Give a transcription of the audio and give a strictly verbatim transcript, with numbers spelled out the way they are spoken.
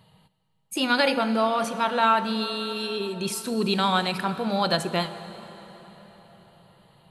Sì, magari quando si parla di, di studi, no, nel campo moda si pensa